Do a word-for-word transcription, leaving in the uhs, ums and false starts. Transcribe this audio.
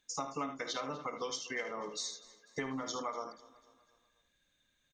Està flanquejada per dos rierols, té una zona de